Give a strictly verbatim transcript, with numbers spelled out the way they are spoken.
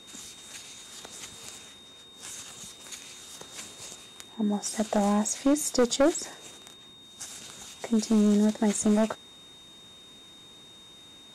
Almost at the last few stitches. Continuing with my single crochet.